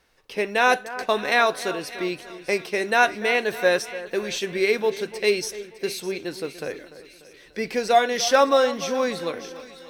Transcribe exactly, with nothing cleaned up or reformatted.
cannot come out, so to speak, and cannot manifest that we should be able to taste the sweetness of Torah. Because our neshama enjoys learning.